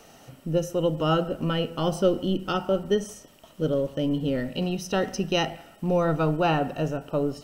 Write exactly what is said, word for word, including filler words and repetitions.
This little bug might also eat off of this little thing here, and you start to get more of a web as opposed